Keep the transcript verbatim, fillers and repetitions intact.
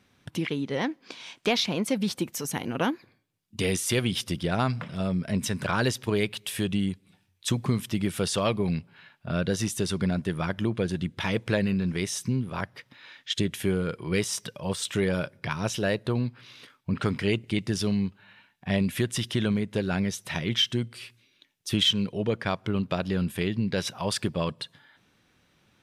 die Rede. Der scheint sehr wichtig zu sein, oder? Der ist sehr wichtig, ja. Ein zentrales Projekt für die zukünftige Versorgung. Das ist der sogenannte W A G-Loop, also die Pipeline in den Westen. W A G steht für West Austria Gasleitung. Und konkret geht es um ein vierzig Kilometer langes Teilstück zwischen Oberkappel und Bad Leonfelden, das ausgebaut